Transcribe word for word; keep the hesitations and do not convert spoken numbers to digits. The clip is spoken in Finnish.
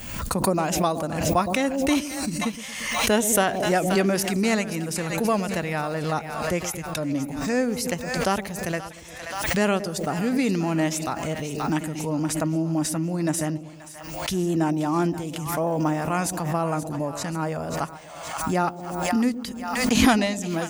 kokonaisvaltainen paketti tässä ja, ja myöskin mielenkiintoisilla kuvamateriaalilla tekstit on niin kuin höystetty. Tarkastelet verotusta hyvin monesta eri näkökulmasta, muun muassa muinaisen Kiinan ja antiikin Rooman ja Ranskan vallankumouksen ajoilta. Ja nyt ihan ensimmäisenä